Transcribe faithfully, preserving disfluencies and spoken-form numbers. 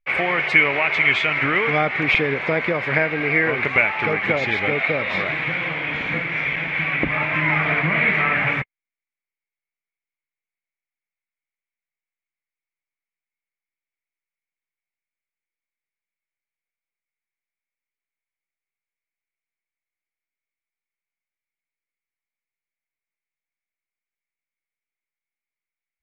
Forward to uh, watching your son, Drew. Well, I appreciate it. Thank you all for having me here. Welcome back to Go Cubs. Go Cubs. All right.